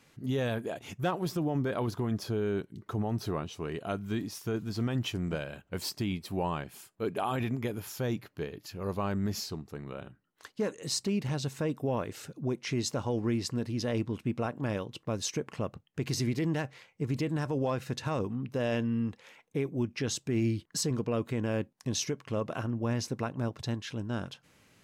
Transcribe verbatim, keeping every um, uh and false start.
Yeah, that was the one bit I was going to come on to, actually. Uh, the, there's a mention there of Steed's wife, but I didn't get the fake bit, or have I missed something there? Yeah, Steed has a fake wife, which is the whole reason that he's able to be blackmailed by the strip club. Because if he didn't have, if he didn't have a wife at home, then it would just be single bloke in a in a strip club. And where's the blackmail potential in that?